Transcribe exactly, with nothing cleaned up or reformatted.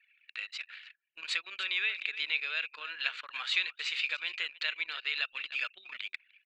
competencia. Un segundo nivel que tiene que ver con la formación específicamente en términos de la política pública.